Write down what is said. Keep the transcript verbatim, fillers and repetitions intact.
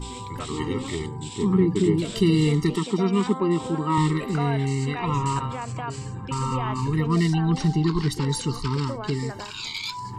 Hombre, que, que entre otras cosas no se puede juzgar eh, a, a Obregón en ningún sentido porque está destrozada. Que,